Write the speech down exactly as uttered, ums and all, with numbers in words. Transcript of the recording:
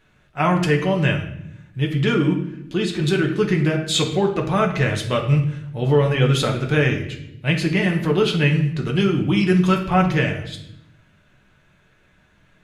our take on them. And if you do, please consider clicking that Support the Podcast button over on the other side of the page. Thanks again for listening to the new Weed and Cliff Podcast.